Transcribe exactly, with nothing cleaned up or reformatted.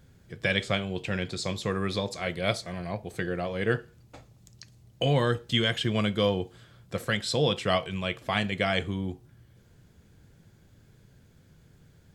If that excitement will turn into some sort of results, I guess. I don't know. We'll figure it out later. Or do you actually want to go the Frank Solich route and like find a guy who